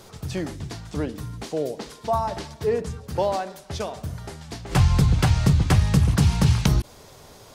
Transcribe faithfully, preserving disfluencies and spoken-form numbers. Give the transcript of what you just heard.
two, three, four, five. It's Bon Chon.